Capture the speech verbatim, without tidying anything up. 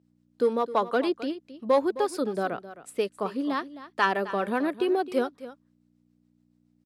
ତୁମ ପଗଡ଼ିଟି ବହୁତ ସୁନ୍ଦର। ସେ କହିଲା, ତାର ଗଢ଼ଣଟି ମଧ୍ୟ